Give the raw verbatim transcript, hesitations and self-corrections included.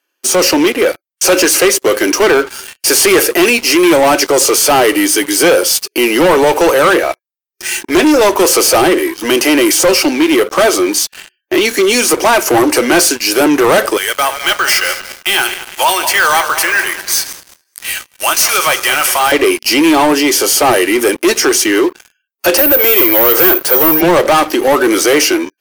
social media, such as Facebook and Twitter, to see if any genealogical societies exist in your local area. Many local societies maintain a social media presence, and you can use the platform to message them directly about membership and volunteer opportunities. Once you have identified a genealogy society that interests you, attend a meeting or event to learn more about the organization